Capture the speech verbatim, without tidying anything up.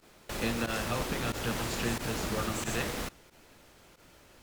in uh, helping us demonstrate this Varnam today.